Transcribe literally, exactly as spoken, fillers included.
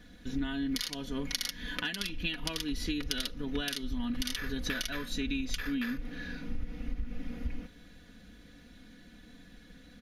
Is not in the puzzle. I know you can't hardly see the, the letters on here because it's an L C D screen.